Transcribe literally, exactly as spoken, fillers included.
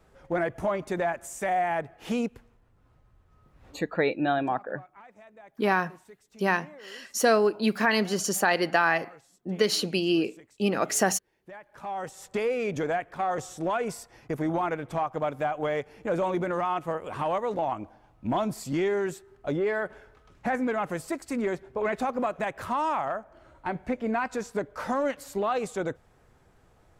when I point to that sad heap to create Millie Walker. Yeah. Yeah. So you kind of just decided that this should be, you know, accessible. That car stage or that car slice, if we wanted to talk about it that way, you know, has only been around for however long, months, years, a year, hasn't been around for sixteen years. But when I talk about that car, I'm picking not just the current slice or the